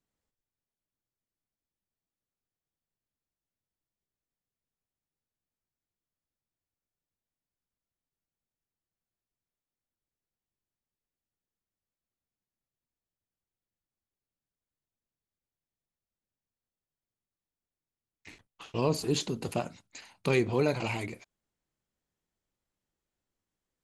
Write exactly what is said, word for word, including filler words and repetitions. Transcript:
خلاص قشطه اتفقنا. طيب هقول لك على حاجه.